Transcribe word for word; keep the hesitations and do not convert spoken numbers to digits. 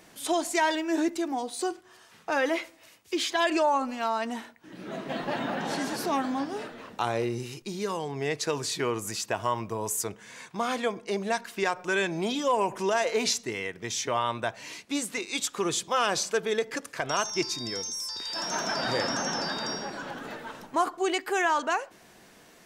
sosyal mühitim olsun. Öyle işler yoğun yani. Sizi sormalı. Ay iyi olmaya çalışıyoruz işte hamdolsun. Malum emlak fiyatları New York'la eş değerde şu anda. Biz de üç kuruş maaşla böyle kıt kanaat geçiniyoruz. Evet. Makbule Kral ben.